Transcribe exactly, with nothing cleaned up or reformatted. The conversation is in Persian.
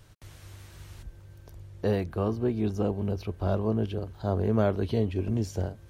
گاز بگیر زبونت رو پروانه جان، همه مردا که اینجوری نیستن.